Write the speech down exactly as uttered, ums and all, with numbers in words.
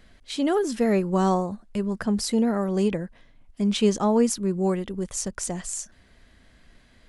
She knows very well it will come sooner or later, and she is always rewarded with success.